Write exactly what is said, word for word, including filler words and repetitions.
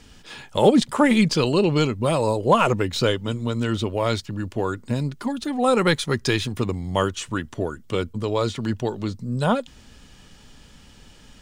Always creates a little bit of, well, a lot of excitement when there's a WASDE report. And, of course, I have a lot of expectation for the March report. But the WASDE report was not